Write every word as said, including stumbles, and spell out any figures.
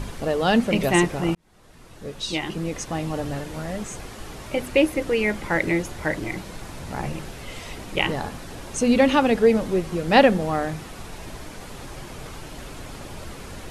that I learned from exactly. Jessica. Which, yeah. Can you explain what a metamor is? It's basically your partner's partner. Right. Yeah. Yeah. So you don't have an agreement with your metamor.